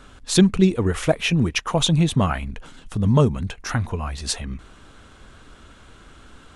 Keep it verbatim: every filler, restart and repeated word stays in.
simply a reflection which, crossing his mind, for the moment tranquilizes him.